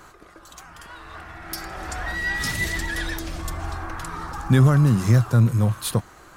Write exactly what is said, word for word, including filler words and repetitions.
Nu har nyheten nått stopp.